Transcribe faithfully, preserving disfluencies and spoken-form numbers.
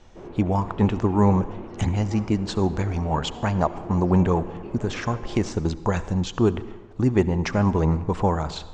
He walked into the room, and as he did so, Barrymore sprang up from the window with a sharp hiss of his breath and stood, livid and trembling, before us.